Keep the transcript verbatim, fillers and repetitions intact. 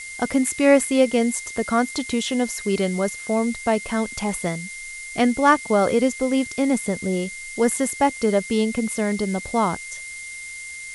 A conspiracy against the Constitution of Sweden was formed by Count Tessin, and Blackwell, it is believed innocently, was suspected of being concerned in the plot.